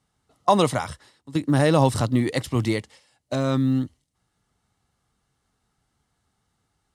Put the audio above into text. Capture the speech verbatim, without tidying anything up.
Andere vraag. Want ik, mijn hele hoofd gaat nu explodeert. Um,